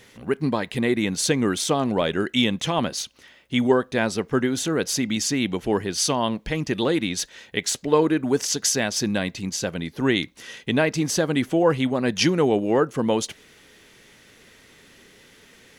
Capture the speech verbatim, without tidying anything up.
written by Canadian singer-songwriter Ian Thomas. He worked as a producer at C B C before his song Painted Ladies exploded with success in nineteen seventy-three. In nineteen seventy-four, he won a Juno Award for Most